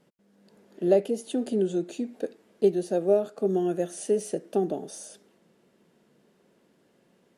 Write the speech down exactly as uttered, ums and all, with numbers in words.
La question qui nous occupe est de savoir comment inverser cette tendance.